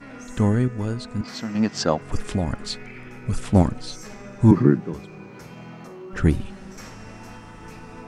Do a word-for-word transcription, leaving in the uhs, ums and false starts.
Dore was concerning itself with Florence, with Florence, who heard those tree.